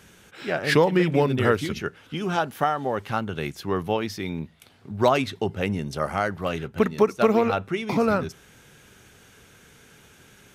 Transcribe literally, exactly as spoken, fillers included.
Yeah, show me one person. Future. You had far more candidates who were voicing right opinions or hard right opinions but, but, than but we hold, had previously. Hold on. This